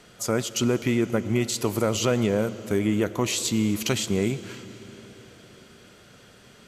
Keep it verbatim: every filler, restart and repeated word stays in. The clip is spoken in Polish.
Czy lepiej jednak mieć to wrażenie tej jakości wcześniej,